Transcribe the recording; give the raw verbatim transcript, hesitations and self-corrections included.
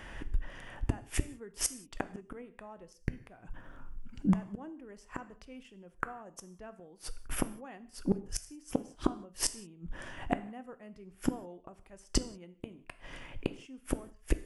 that favored seat of the great goddess Ika, that wondrous habitation of gods and devils, from whence, with the ceaseless hum of steam and never-ending flow of Castilian ink, issue forth